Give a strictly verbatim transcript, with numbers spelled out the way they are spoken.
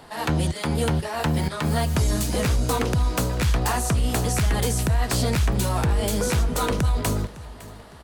Within you got me, I'm like damn, damn, bum, bum. I see the satisfaction in your eyes, bum, bum, bum.